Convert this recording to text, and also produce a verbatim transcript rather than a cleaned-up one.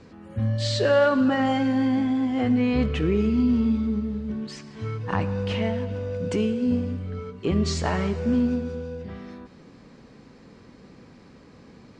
So many dreams I kept deep inside me.